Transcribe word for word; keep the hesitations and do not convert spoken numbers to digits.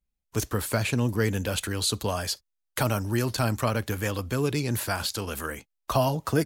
With professional-grade industrial supplies, count on real-time product availability and fast delivery. Call, click,